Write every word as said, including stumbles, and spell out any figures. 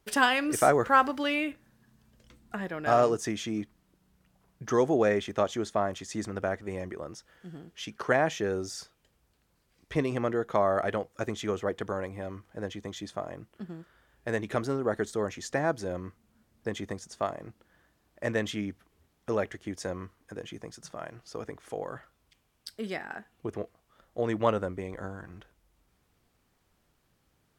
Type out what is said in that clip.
times, if I were... probably. I don't know. Uh, let's see. She drove away. She thought she was fine. She sees him in the back of the ambulance. Mm-hmm. She crashes, pinning him under a car. I don't. I think she goes right to burning him, and then she thinks she's fine. Mm-hmm. And then he comes into the record store and she stabs him. Then she thinks it's fine, and then she electrocutes him, and then she thinks it's fine. So I think four. Yeah. With one, only one of them being earned.